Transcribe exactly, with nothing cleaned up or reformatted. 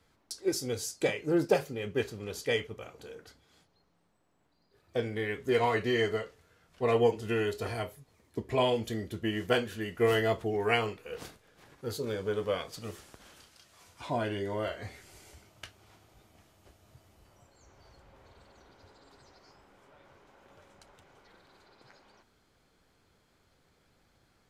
It's an escape. There's definitely a bit of an escape about it. And the, the idea that what I want to do is to have the planting to be eventually growing up all around it. There's something a bit about sort of hiding away.